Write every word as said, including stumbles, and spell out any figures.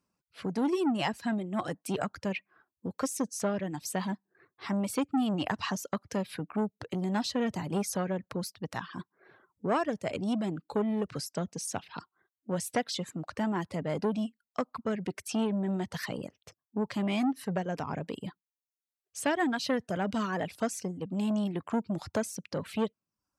فضولي إني أفهم النقط دي أكتر وقصة سارة نفسها حمستني إني أبحث أكتر في جروب اللي نشرت عليه سارة البوست بتاعها وأقرأ تقريبا كل بوستات الصفحة واستكشف مجتمع تبادلي أكبر بكتير مما تخيلت، وكمان في بلد عربية. سارة نشرت طلبها على الفصل اللبناني لجروب مختص بتوفير